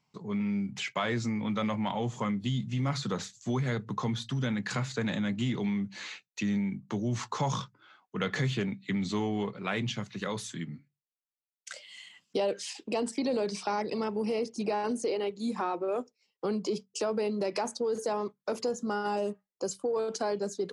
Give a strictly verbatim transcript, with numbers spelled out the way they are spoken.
und Speisen und dann nochmal aufräumen. Wie, wie machst du das? Woher bekommst du deine Kraft, deine Energie, um den Beruf Koch oder Köchin eben so leidenschaftlich auszuüben? Ja, ganz viele Leute fragen immer, woher ich die ganze Energie habe. Und ich glaube, in der Gastro ist ja öfters mal das Vorurteil, dass wir